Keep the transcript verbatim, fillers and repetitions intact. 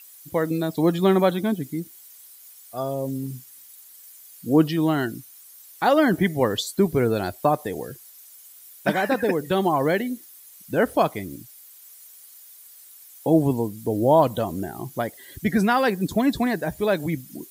Important than that. So, what'd you learn about your country, Keith? Um, what'd you learn? I learned people are stupider than I thought they were. Like, I thought they were dumb already. They're fucking over the, the wall dumb now. Like, because now, like, in twenty twenty, I feel like we